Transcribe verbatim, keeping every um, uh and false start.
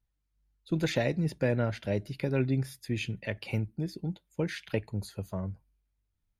Zu unterscheiden ist bei einer Streitigkeit allerdings zwischen Erkenntnis- und Vollstreckungsverfahren.